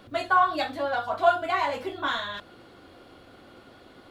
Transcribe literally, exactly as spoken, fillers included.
ไม่ต้องอย่างเธอขอโทษไม่ได้อะไรขึ้นมา